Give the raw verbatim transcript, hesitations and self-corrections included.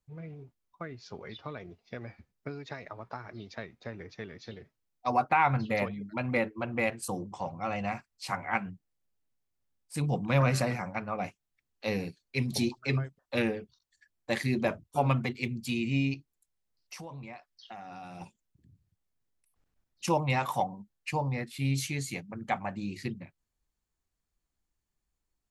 ไม่ค่อยสวยเท่าไหร่นี่ใช่ไหมเออใช่อวตารนี่ใช่ใช่เลยใช่เลยใช่เลยอวตารมันแบนมันแบนมันแบนสูงของอะไรนะฉางอันซึ่งผมไม่ไว้ใช้ฉางอันเท่าไหร่เออ เอ็ม จี M เออแต่คือแบบพอมันเป็น เอ็ม จี ที่ช่วงเนี้ยอ่าช่วงเนี้ยของช่วงเนี้ยที่ชื่อเสียงมันกลับมาดีขึ้นเนี่ย